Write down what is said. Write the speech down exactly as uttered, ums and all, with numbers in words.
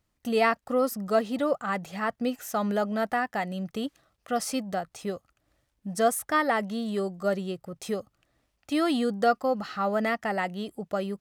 क्ल्याक्रोस गहिरो आध्यात्मिक संलग्नताका निम्ति प्रसिद्ध थियो, जसका लागि यो गरिएको थियो, त्यो युद्धको भावनाका लागि उपयुक्त